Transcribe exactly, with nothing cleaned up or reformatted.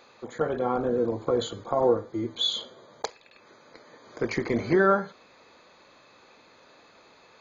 We'll turn it on and it'll play some power beeps that you can hear.